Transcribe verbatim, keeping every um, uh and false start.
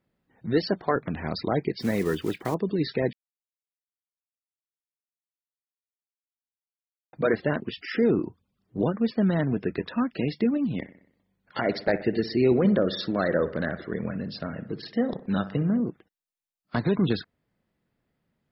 This apartment house, like its neighbors, was probably scheduled. But if that was true, what was the man with the guitar case doing here? I expected to see a window slide open after he went inside, but still, nothing moved. I couldn't just...